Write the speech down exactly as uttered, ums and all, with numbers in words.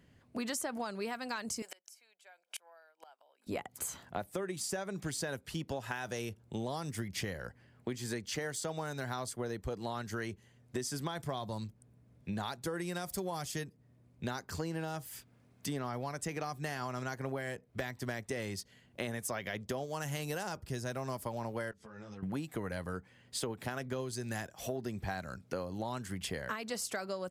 We just have one. We haven't gotten to the two junk drawer level yet. Uh, thirty-seven percent of people have a laundry chair, which is a chair somewhere in their house where they put laundry. This is my problem. Not dirty enough to wash it. Not clean enough. You know, I want to take it off now, and I'm not going to wear it back-to-back days. And it's like I don't want to hang it up because I don't know if I want to wear it for another week or whatever. So it kind of goes in that holding pattern, the laundry chair. I just struggle with